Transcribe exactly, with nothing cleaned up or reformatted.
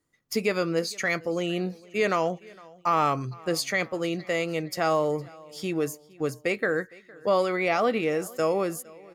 to give him this trampoline, you know, um, this trampoline thing until he was, was bigger. Well, the reality is though, is